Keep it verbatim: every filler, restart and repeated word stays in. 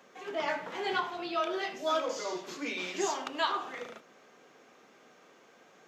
There, and then offer me your lips. What? Oh, please. You're not.